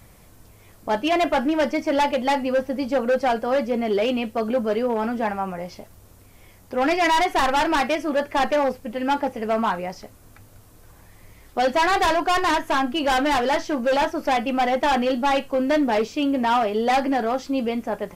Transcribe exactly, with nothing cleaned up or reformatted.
પતિ અને પત્ની વચ્ચે છેલ્લા કેટલાક દિવસોથી ઝઘડો ચાલતો હોય જેને લઈને પગલું ભર્યું હોવાનું જાણવા મળે છે. ત્રણે જણાને સારવાર માટે સુરત ખાતે હોસ્પિટલમાં ખસેડવામાં આવ્યા છે. વલસાડ તાલુકાના સાંકી ગામે આવેલા શુભવેલા સોસાયટીમાં રહેતા અનિલભાઈ કુંદનભાઈ સિંઘ નાઓએ લગ્ન રોશનીબેન સાથે